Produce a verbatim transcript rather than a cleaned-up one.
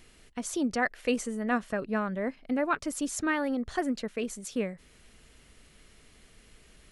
I've seen dark faces enough out yonder, and I want to see smiling and pleasanter faces here.